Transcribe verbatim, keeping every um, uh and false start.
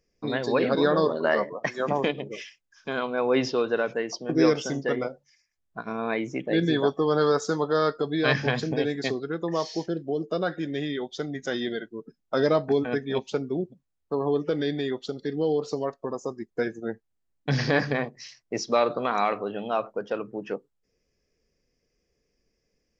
मैं नहीं चाहिए, वही हरियाणा बोलूँ और वाला पंजाब, हरियाणा और है। पंजाब। हाँ, मैं वही सोच रहा था, इसमें भी तो यार ऑप्शन सिंपल चाहिए। है। हाँ, इजी था, नहीं इजी नहीं, वो था। तो मैंने वैसे मगा, कभी आप ऑप्शन देने की सोच रहे हो तो मैं आपको फिर बोलता ना कि नहीं ऑप्शन नहीं चाहिए मेरे को। अगर आप बोलते कि ऑप्शन दूं तो मैं बोलता नहीं नहीं ऑप्शन, फिर वो और स्मार्ट थोड़ा सा दिखता है इसमें। इस बार तो मैं हार्ड पूछूंगा आपको, चलो पूछो।